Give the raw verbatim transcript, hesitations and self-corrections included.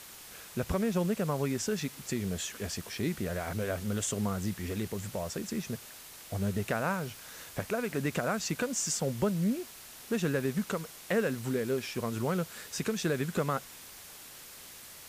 La première journée qu'elle m'a envoyé ça, je me suis assez couché, puis elle, elle me, me l'a sûrement dit, puis je ne l'ai pas vu passer. Je me, on a un décalage. Fait que là, avec le décalage, c'est comme si son bonne nuit, là, je l'avais vu comme elle, elle voulait. Là, je suis rendu loin. Là. C'est comme si je l'avais vu comment